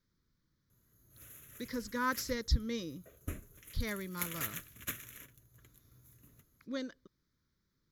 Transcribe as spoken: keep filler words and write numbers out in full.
Because God said to me, carry my love. When